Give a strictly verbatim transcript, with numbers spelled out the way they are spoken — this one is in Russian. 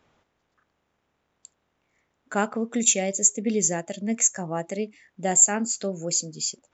как выключается стабилизатор на экскаваторе досан сто восемьдесят